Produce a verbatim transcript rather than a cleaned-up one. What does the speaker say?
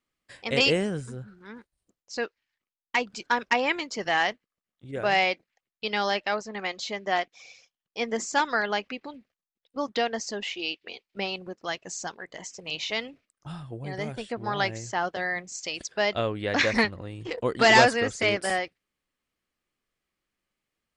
And It they, is. Mhm. So I do, I'm, I am into that, Yeah. but you know, like I was gonna mention that in the summer, like people people don't associate Maine, Maine with like a summer destination. Oh You my know, they think gosh, of more like why? southern states, but Oh yeah, but definitely. Or e- I was West gonna Coast say states. that